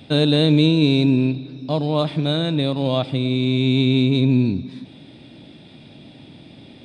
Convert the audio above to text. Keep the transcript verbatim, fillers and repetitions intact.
العالمين الرحمن الرحيم